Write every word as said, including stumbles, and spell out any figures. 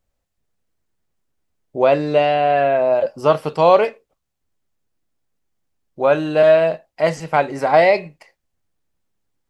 ولا ظرف طارئ، ولا آسف على الإزعاج،